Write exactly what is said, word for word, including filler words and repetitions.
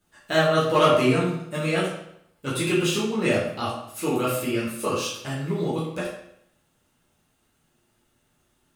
Även att bara ben är med. Jag tycker personligen att fråga fel först är något bättre.